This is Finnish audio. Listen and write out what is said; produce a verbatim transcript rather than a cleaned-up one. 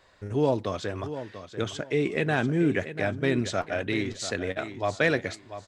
huoltoasema, jossa ei enää myydäkään bensaa ja dieseliä, vaan pelkästään